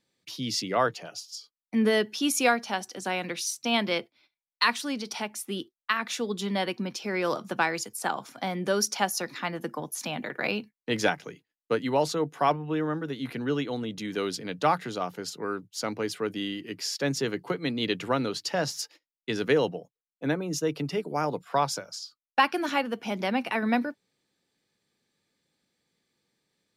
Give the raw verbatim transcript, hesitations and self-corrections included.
P C R tests. And the P C R test, as I understand it, actually detects the actual genetic material of the virus itself. And those tests are kind of the gold standard, right? Exactly. But you also probably remember that you can really only do those in a doctor's office or someplace where the extensive equipment needed to run those tests is available. And that means they can take a while to process. Back in the height of the pandemic, I remember